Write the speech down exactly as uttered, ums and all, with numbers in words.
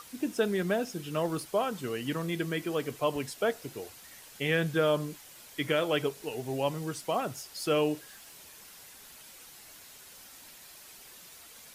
you can send me a message and I'll respond to it. You don't need to make it like a public spectacle. And um, it got like an overwhelming response. So